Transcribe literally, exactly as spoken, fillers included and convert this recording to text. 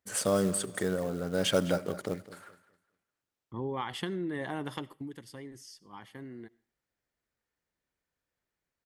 ساينس وكده، ولا ده شدك اكتر؟ هو عشان انا دخلت كمبيوتر ساينس، وعشان